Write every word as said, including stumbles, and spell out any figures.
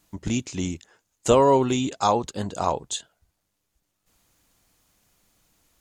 Completely, thoroughly, out and out.